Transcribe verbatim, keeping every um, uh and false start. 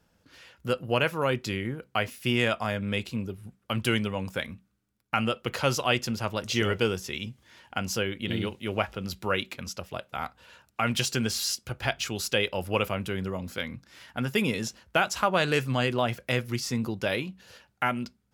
that whatever I do, I fear I am making the I'm doing the wrong thing, and that because items have like durability, and so you know mm. your your weapons break and stuff like that, I'm just in this perpetual state of what if I'm doing the wrong thing. And the thing is, that's how I live my life every single day, and